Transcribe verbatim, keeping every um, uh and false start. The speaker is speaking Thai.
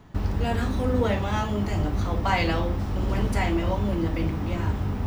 แล้วถ้าเขารวยมากมึงแต่งกับเขาไปแล้วมึงมั่นใจไหมว่าเงินจะเป็นทุกอย่าง